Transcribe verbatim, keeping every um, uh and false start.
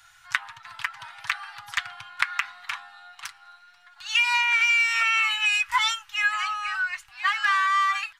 Yay! Thank you! Bye-bye!